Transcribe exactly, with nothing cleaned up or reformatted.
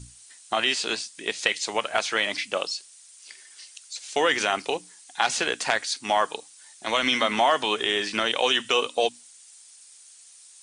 Now these are the effects of what Acid Rain actually does. So for example, acid attacks marble. And what I mean by marble is, you know, all your build all